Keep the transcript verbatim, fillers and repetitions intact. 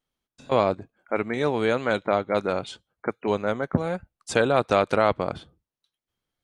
Savādi, ar mīlu vienmēr tā gadās, kad to nemeklē, ceļā tā trāpās.